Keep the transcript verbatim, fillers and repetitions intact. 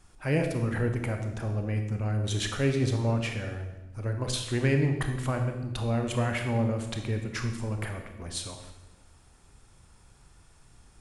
I afterward heard the captain tell the mate that I was as crazy as a March hare, that I must remain in confinement until I was rational enough to give a truthful account of myself.